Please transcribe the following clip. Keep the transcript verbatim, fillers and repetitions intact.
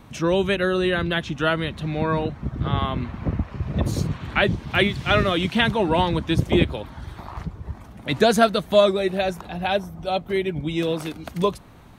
drove it earlier. I'm actually driving it tomorrow. Um, it's I, I I don't know. You can't go wrong with this vehicle. It does have the fog light. It has it has the upgraded wheels. It looks